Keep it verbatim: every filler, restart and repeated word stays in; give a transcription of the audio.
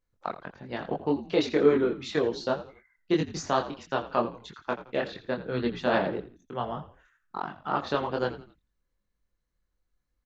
Hakikaten. Yani okul keşke öyle bir şey olsa. Gidip bir saat iki saat kalıp çıksak gerçekten öyle bir şey hayal etmiştim ama a- akşama kadar